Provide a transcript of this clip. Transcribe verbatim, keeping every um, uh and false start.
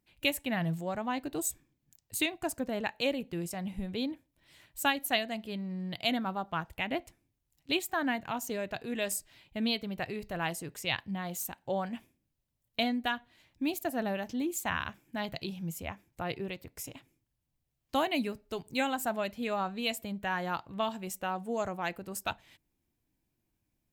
Keskinäinen vuorovaikutus. Synkkasko teillä erityisen hyvin? Sait sä jotenkin enemmän vapaat kädet? Listaa näitä asioita ylös ja mieti, mitä yhtäläisyyksiä näissä on. Entä mistä sä löydät lisää näitä ihmisiä tai yrityksiä? Toinen juttu, jolla sä voit hioa viestintää ja vahvistaa vuorovaikutusta,